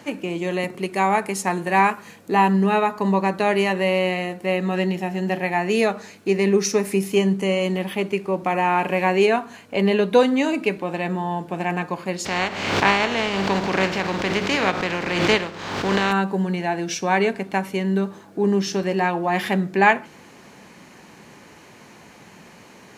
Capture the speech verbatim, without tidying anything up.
que yo le explicaba que saldrá las nuevas convocatorias de, de modernización de regadío y del uso eficiente energético para regadío en el otoño y que podremos podrán acogerse a él en concurrencia competitiva, pero reitero, una comunidad de usuarios que está haciendo un uso del agua ejemplar.